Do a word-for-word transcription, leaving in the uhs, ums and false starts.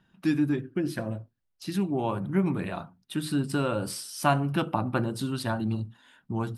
对对对，混淆了。其实我认为啊，就是这三个版本的蜘蛛侠里面，我